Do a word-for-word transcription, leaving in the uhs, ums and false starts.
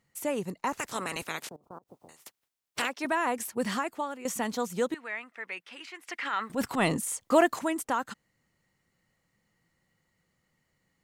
safe, and ethical manufacturing practices. Pack your bags with high-quality essentials you'll be wearing for vacations to come with Quince. Go to quince dot com.